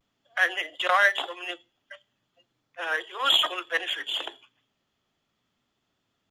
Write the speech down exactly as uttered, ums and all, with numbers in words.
and enjoyed so many uh, useful benefits.